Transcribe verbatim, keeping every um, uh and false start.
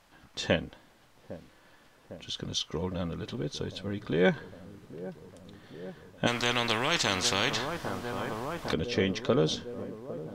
ten. Just going to scroll down a little bit so it's very clear. And then on the right hand side, I'm going to change colors.